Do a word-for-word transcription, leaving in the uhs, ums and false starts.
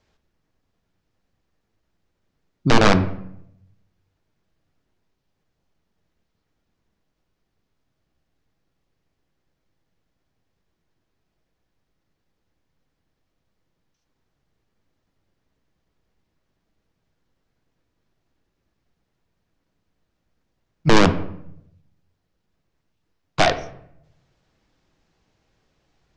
نعم. نعم. طيب.